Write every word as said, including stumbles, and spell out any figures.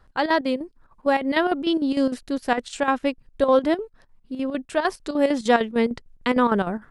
Aladdin, who had never been used to such traffic, told him he would trust to his judgment and honor.